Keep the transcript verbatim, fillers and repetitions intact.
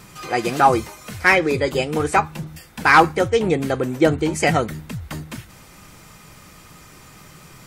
là dạng đồi thay vì là dạng monoshock, tạo cho cái nhìn là bình dân cho chiếc xe hơn.